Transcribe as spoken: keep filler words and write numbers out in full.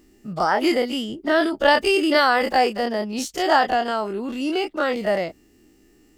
ಬಾಲ್ಯದಲ್ಲಿ ನಾನು ಪ್ರತಿದಿನ ಆಡ್ತಾ ಇದ್ದ ನನ್ ಇಷ್ಟದ ಆಟನ ಅವ್ರು ರೀಮೇಕ್ ಮಾಡಿದ್ದಾರೆ.